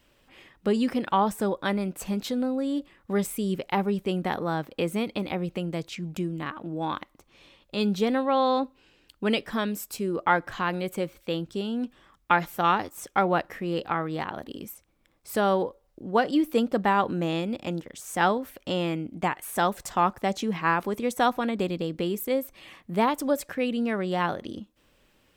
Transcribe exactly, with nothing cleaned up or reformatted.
But you can also unintentionally receive everything that love isn't and everything that you do not want. In general, when it comes to our cognitive thinking, our thoughts are what create our realities. So what you think about men and yourself and that self-talk that you have with yourself on a day-to-day basis, that's what's creating your reality.